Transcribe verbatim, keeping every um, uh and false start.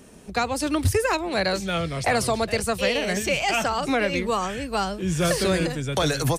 Um bocado vocês não precisavam, era, não, era só uma terça-feira, é, né? Sim, é só, igual, igual. Exatamente, exatamente. Olha,